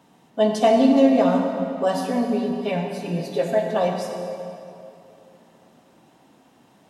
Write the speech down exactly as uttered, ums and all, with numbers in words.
When tending their young, Western breed parents use different types